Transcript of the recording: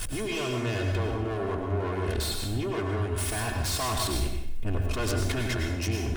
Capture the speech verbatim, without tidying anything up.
You young men don't know what war is, and you are growing fat and saucy in a pleasant country in June.